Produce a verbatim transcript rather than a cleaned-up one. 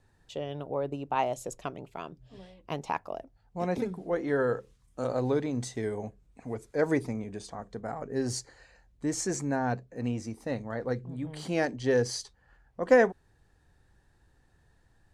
or the bias is coming from, right. and tackle it. Well, and I think what you're uh, alluding to with everything you just talked about is this is not an easy thing, right? Like mm-hmm. you can't just, okay,